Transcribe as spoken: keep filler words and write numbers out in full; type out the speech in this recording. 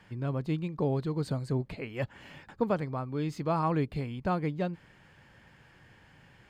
啦，或者已經過咗個上訴期啊，咁法庭還會是否考慮其他嘅因